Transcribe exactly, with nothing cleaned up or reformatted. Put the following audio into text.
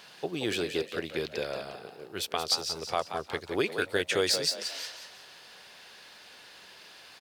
Well, we usually get pretty good uh, responses on the popcorn pick of the week, or great choices.